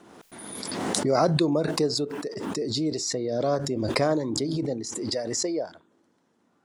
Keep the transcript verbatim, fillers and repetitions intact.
يعد مركز تأجير السيارات مكانا جيدا لاستئجار سيارة.